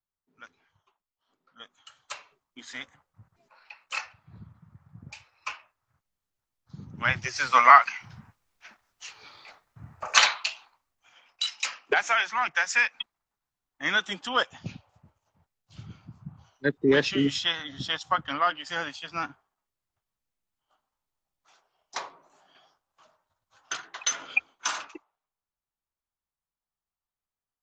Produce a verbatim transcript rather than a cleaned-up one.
Look, look, you see? Right, this is the lock. That's how it's locked, that's it. Ain't nothing to it. That's the Make sure your shit, your shit's fucking locked. You see how this shit's not?